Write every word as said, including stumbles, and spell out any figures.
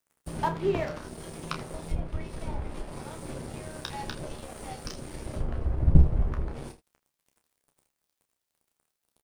Up here.